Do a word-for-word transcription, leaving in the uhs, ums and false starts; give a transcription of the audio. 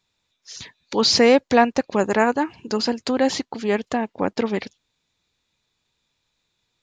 Posee planta cuadrada, dos alturas y cubierta a cuatro vertientes.